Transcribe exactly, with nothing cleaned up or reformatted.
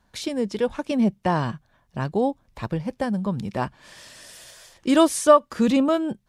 확신 의지를 확인했다라고 답을 했다는 겁니다. 이로써 그림은